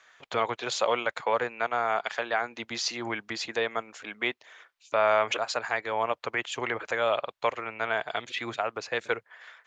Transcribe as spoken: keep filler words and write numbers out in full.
كنت أنا كنت لسه أقول لك حوار إن أنا أخلّي عندي بي سي والبي سي دايمًا في البيت، فمش أحسن حاجة، وأنا بطبيعة شغلي باحتاج أضطر إن أنا أمشي وساعات باسافر،